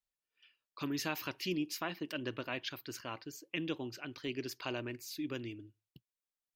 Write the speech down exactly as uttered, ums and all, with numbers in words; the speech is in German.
Kommissar Frattini zweifelt an der Bereitschaft des Rates, Änderungsanträge des Parlaments zu übernehmen.